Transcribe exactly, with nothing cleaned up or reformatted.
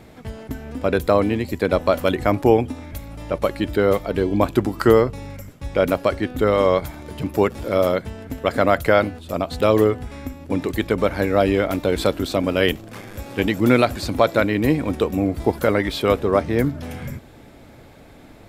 Pada tahun ini kita dapat balik kampung, dapat kita ada rumah terbuka dan dapat kita jemput uh, rakan-rakan, sanak saudara untuk kita berhari raya antara satu sama lain. Jadi gunalah kesempatan ini untuk mengukuhkan lagi silaturahim